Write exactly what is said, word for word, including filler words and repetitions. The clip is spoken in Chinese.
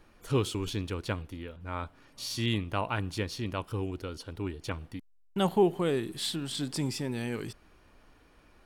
特殊性就降低了，那吸引到案件、吸引到客户的程度也降低。那会不会是不是近些年有一